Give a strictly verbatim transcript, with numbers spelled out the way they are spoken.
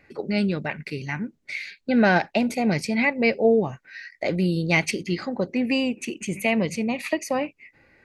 cũng nghe nhiều bạn kể lắm. Nhưng mà em xem ở trên hát bê o à? Tại vì nhà chị thì không có tivi, chị chỉ xem ở trên Netflix thôi ấy.